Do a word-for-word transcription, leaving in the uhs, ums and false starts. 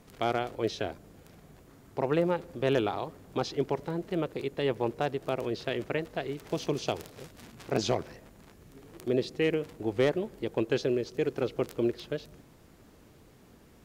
para o isa. Problema belelao, mas importante makaita a vontade para o isa enfrenta e com solução, resolve. Ministério, governo, e acontece no Ministério de Transporte e Comunicações,